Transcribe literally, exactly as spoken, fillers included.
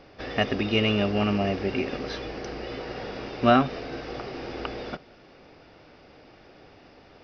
at the beginning of one of my videos. Well,